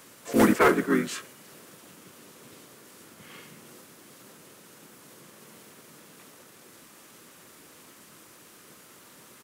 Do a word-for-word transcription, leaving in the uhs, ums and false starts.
forty-five degrees.